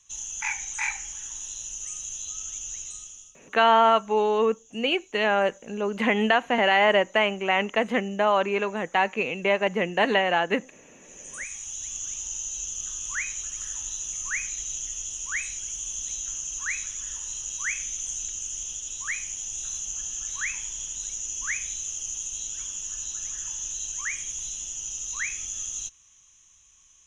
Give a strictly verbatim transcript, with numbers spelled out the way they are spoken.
का वो नहीं अ, लोग झंडा फहराया रहता है, इंग्लैंड का झंडा, और ये लोग हटा के इंडिया का झंडा लहरा देते।